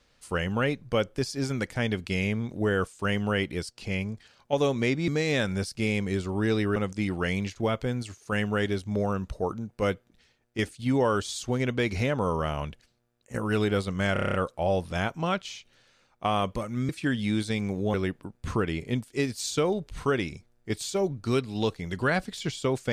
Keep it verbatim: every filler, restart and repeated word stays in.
frame rate, but this isn't the kind of game where frame rate is king. Although maybe, man, this game is really one of the ranged weapons. Frame rate is more important, but if you are swinging a big hammer around, it really doesn't matter all that much. Uh, but if you're using one really pretty, and it's so pretty, it's so good looking. The graphics are so fantastic.